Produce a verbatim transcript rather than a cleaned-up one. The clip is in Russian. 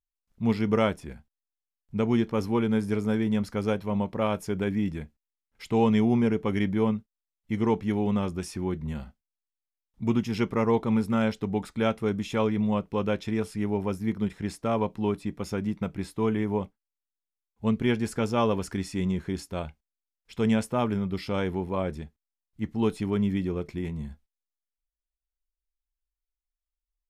Мужи-братья, да будет позволено с дерзновением сказать вам о праотце Давиде, что он и умер, и погребен, и гроб его у нас до сего дня. Будучи же пророком и зная, что Бог с клятвой обещал ему от плода чрес его воздвигнуть Христа во плоти и посадить на престоле его, он прежде сказал о воскресении Христа, что не оставлена душа его в аде, и плоть его не видела тления.